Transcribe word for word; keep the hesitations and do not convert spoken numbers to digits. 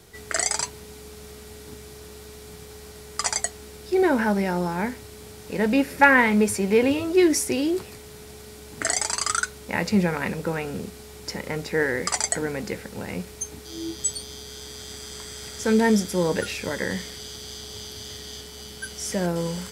You know how they all are. It'll be fine, Missy Lily and you, see? Yeah, I changed my mind. I'm going to enter a room a different way. Sometimes it's a little bit shorter. So